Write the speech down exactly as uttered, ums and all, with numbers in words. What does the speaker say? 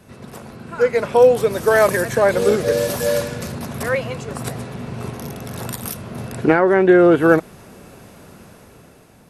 Digging holes in the ground here, trying to move it. Very interesting. So now what we're going to do is we're going to